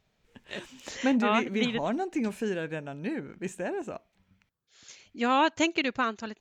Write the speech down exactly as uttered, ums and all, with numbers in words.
Men du, ja, vi, vi har någonting att fira redan nu, visst är det så? Ja, tänker du på antalet